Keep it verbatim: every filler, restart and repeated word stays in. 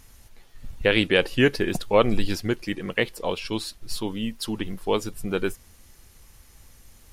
Heribert Hirte ist ordentliches Mitglied im Rechtsausschuss sowie zudem Vorsitzender des